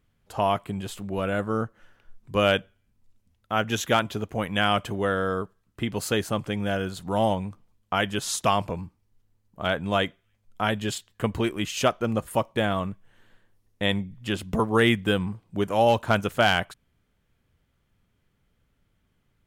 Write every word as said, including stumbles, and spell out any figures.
talk and just whatever. But I've just gotten to the point now to where people say something that is wrong, I just stomp them. I, like, I just completely shut them the fuck down and just berate them with all kinds of facts.